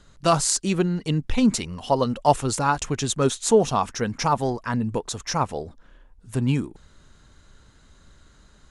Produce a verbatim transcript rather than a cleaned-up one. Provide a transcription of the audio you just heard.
Thus, even in painting, Holland offers that which is most sought after in travel and in books of travel, the new.